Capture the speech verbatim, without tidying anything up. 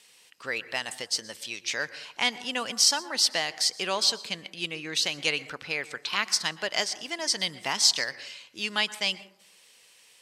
great benefits in the future. And, you know, in some respects, it also can, you know, you're saying getting prepared for tax time, but as even as an investor, you might think,